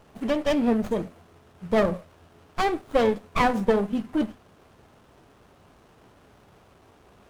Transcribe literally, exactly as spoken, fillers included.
confident in himself, though, and felt as though he could